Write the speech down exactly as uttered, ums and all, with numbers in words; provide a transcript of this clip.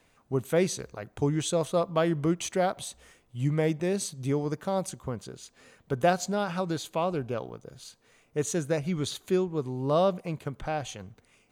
would face it. Like, pull yourselves up by your bootstraps. You made this, deal with the consequences. But that's not how this father dealt with this. It says that he was filled with love and compassion